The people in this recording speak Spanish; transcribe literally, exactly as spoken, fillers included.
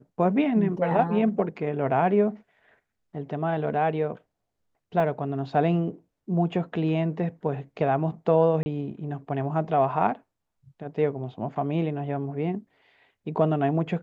Pues bien, en verdad Ya, bien, porque el horario, el tema del horario, claro, cuando nos salen muchos clientes, pues quedamos todos y, y nos ponemos a trabajar. Ya te digo, como somos familia y nos llevamos bien. Y cuando no hay muchos